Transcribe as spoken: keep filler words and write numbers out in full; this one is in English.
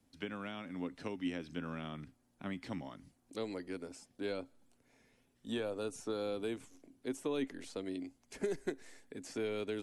been around and what Kobe has been around. I mean, come on. Oh my goodness. Yeah. Yeah, that's uh, they've it's the Lakers. I mean, it's uh, there's